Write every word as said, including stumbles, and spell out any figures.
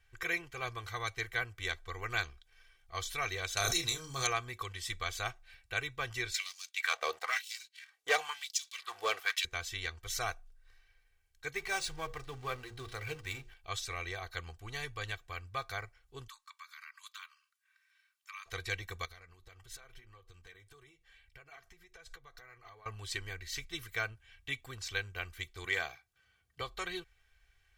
kering telah mengkhawatirkan pihak berwenang. Australia saat ini mengalami kondisi basah dari banjir selama tiga tahun terakhir yang memicu pertumbuhan vegetasi yang pesat. Ketika semua pertumbuhan itu terhenti, Australia akan mempunyai banyak bahan bakar untuk kebakaran hutan. Telah terjadi kebakaran hutan besar di Northern Territory dan aktivitas kebakaran awal musim yang signifikan di Queensland dan Victoria. doktor Hill